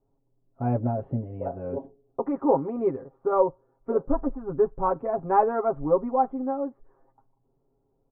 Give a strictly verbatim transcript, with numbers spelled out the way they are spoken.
I have not seen any of those. Okay, cool. Me neither. So, for the purposes of this podcast, neither of us will be watching those.